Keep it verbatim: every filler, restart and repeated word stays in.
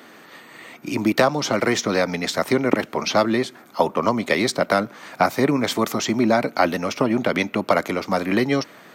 Invitamos al resto de administraciones responsables, autonómica y estatal, a hacer un esfuerzo similar al de nuestro ayuntamiento para que los madrileños